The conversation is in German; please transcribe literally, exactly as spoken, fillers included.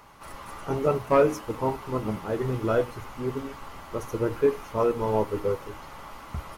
Andernfalls bekommt man am eigenen Leib zu spüren, was der Begriff Schallmauer bedeutet.